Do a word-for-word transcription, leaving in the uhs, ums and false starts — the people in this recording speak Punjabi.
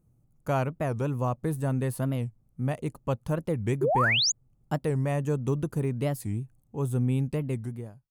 ਘਰ ਪੈਦਲ ਵਾਪਸ ਜਾਂਦੇ ਸਮੇਂ ਮੈਂ ਇੱਕ ਪੱਥਰ 'ਤੇ ਡਿੱਗ ਪਿਆ ਅਤੇ ਮੈਂ ਜੋ ਦੁੱਧ ਖ਼ਰੀਦਿਆ ਸੀ ਉਹ ਜ਼ਮੀਨ 'ਤੇ ਡਿੱਗ ਗਿਆ।